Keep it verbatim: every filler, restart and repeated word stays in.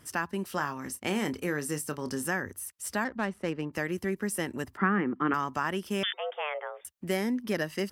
stopping flowers, and irresistible desserts. Start by saving thirty-three percent with Prime on all body care and candles. Then get a fifty